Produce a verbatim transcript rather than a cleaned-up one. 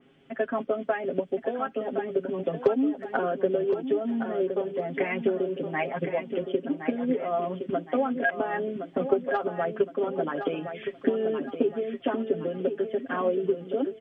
cái không phân phái là một số các hoạt động được không tổng cũng từ lời yêu chuông này còn trạng ca cho rừng chừng này ở cái chuyện chuyện này mình toan các bạn tổng cũng là một vài cực con là lại gì cứ thì trong trường đến được cái chất ao yêu chuông